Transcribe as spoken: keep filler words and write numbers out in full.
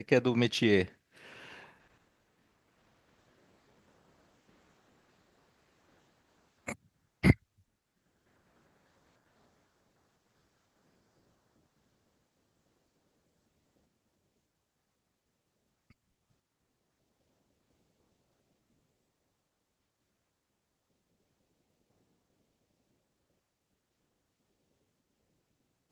que é do métier.